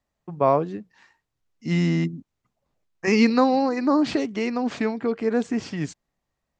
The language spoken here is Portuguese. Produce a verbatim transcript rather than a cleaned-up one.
o balde e, e não, e não cheguei num filme que eu queira assistir.